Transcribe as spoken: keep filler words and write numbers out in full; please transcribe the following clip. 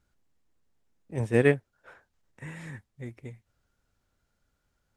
¿En serio? Ok.